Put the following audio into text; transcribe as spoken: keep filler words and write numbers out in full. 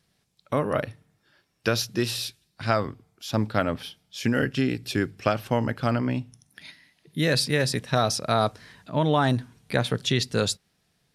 All right. Does this have some kind of synergy to platform economy? Yes, yes, it has. Uh, online cash registers